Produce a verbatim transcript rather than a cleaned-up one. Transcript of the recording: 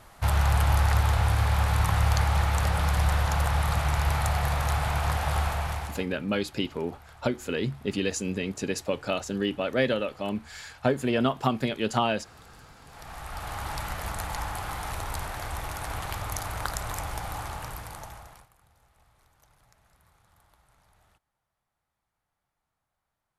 I think that most people, hopefully, if you're listening to this podcast and read bike radar dot com, hopefully you're not pumping up your tires.